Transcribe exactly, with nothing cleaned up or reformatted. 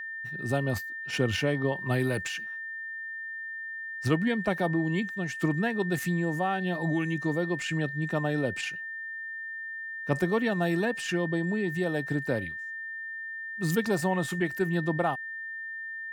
zamiast szerszego najlepszych. Zrobiłem tak, aby uniknąć trudnego definiowania ogólnikowego przymiotnika najlepszy. Kategoria najlepszy obejmuje wiele kryteriów. Zwykle są one subiektywnie dobrane.